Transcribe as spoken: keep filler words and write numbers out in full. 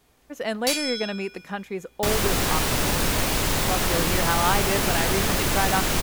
And later you're going to meet the country's oldest optimist. Plus you'll hear how I did when I recently tried on